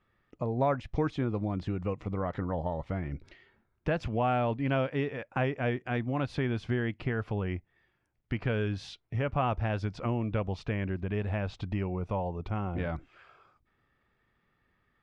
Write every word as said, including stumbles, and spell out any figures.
a large portion of the ones who would vote for the Rock and Roll Hall of Fame. That's wild. You know, it, I, I, I want to say this very carefully because hip-hop has its own double standard that it has to deal with all the time. Yeah.